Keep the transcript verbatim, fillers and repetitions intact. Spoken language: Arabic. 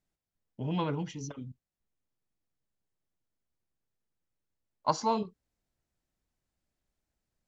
وهم ما لهمش ذنب اصلا.